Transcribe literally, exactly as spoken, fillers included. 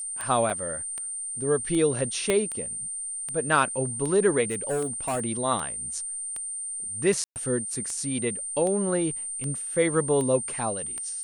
However, the repeal had shaken, but not obliterated old party lines. This effort succeeded only in favorable localities.